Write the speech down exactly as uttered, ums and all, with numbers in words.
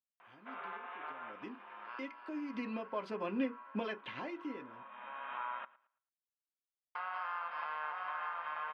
हामी दुवैको जन्मदिन एकै दिनमा पर्छ भन्ने मलाई थाहै थिएन।